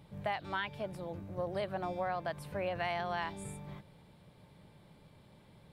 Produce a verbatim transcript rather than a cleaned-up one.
that my kids will, will live in a world that's free of A L S.